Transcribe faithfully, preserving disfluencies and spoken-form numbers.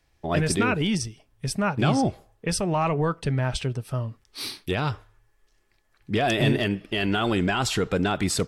like and it's to do. not easy. It's not no. easy. It's a lot of work to master the phone. Yeah. Yeah. And, and, and not only master it, but not be so